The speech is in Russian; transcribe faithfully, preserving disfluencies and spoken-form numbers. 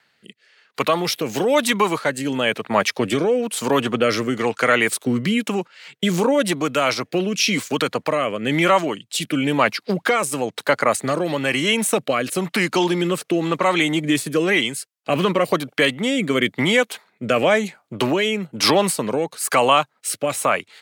Потому что вроде бы выходил на этот матч Коди Роудс, вроде бы даже выиграл королевскую битву, и вроде бы даже, получив вот это право на мировой титульный матч, указывал как раз на Романа Рейнса, пальцем тыкал именно в том направлении, где сидел Рейнс. А потом проходит пять дней и говорит: нет, давай, Дуэйн, Джонсон, Рок, Скала, спасай.